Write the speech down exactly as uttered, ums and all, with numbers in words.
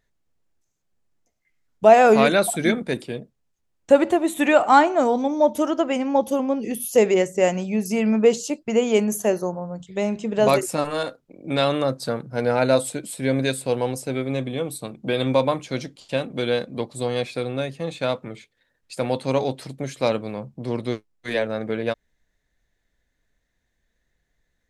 Bayağı öyle. Hala sürüyor mu peki? Tabii tabii sürüyor. Aynı. Onun motoru da benim motorumun üst seviyesi yani yüz yirmi beşlik, bir de yeni sezonununki. Benimki biraz Bak sana ne anlatacağım. Hani hala sü- sürüyor mu diye sormamın sebebi ne biliyor musun? Benim babam çocukken böyle dokuz on yaşlarındayken şey yapmış. İşte motora oturtmuşlar bunu. Durduğu yerden böyle